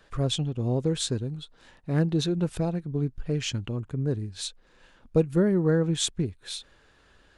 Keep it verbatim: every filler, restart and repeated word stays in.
present at all their sittings, and is indefatigably patient on committees, but very rarely speaks.